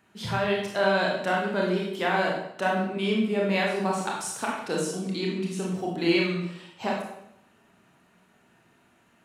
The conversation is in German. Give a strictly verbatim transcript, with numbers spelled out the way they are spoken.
Ich halt, äh, dann überlegt, ja, dann nehmen wir mehr so was Abstraktes, um eben diesem Problem Herr